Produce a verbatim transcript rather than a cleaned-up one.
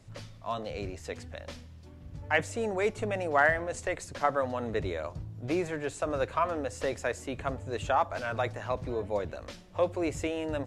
on the eighty-six pin. I've seen way too many wiring mistakes to cover in one video. These are just some of the common mistakes I see come through the shop, and I'd like to help you avoid them. Hopefully seeing them